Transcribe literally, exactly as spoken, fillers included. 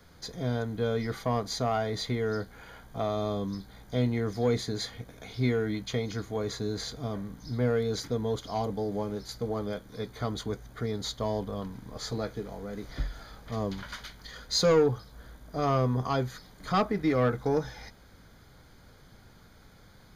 and uh, your font size here, um, and your voices here. You change your voices. um, Mary is the most audible one. It's the one that it comes with pre-installed, um, selected already. Um, so um, I've copied the article